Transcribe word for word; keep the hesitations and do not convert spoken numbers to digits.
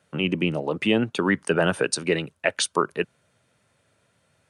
need to be an Olympian to reap the benefits of getting expert at